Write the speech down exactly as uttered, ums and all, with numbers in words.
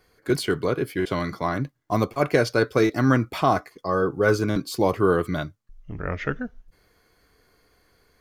Good Sir Blood, if you're so inclined. On the podcast, I play Emran Pak, our resident slaughterer of men. And Brown Sugar?